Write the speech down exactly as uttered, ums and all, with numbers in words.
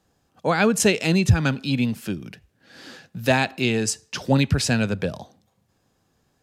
Or I would say anytime I'm eating food, that is twenty percent of the bill.